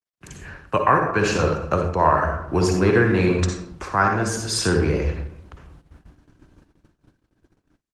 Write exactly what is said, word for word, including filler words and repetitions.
The Archbishop of Bar was later named Primus Serbiae.